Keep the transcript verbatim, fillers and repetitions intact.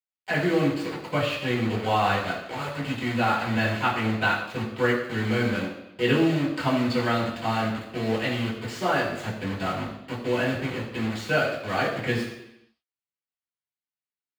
everyone sort of questioning the why, like, why would you do that, and then having that sort of breakthrough moment, it all comes around the time before any of the science had been done, before anything had been researched, right? Because